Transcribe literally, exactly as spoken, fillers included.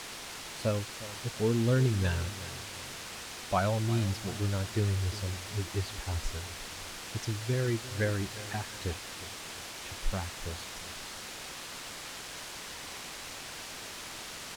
So if we're learning that, by all means, what we're not doing is, is passive. It's a very, very active to practice.